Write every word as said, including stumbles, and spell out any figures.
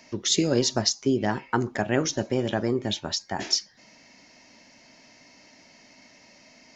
La construcció és bastida amb carreus de pedra ben desbastats.